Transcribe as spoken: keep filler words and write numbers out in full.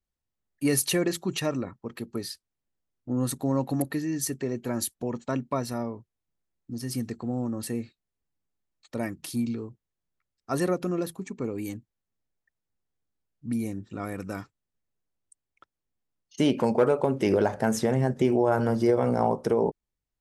Y es chévere escucharla, porque pues uno, es como, uno como que se, se teletransporta al pasado, no se siente como, no sé, tranquilo. Hace rato no la escucho, pero bien, bien, la verdad. Sí, concuerdo contigo. Las canciones antiguas nos llevan a otro,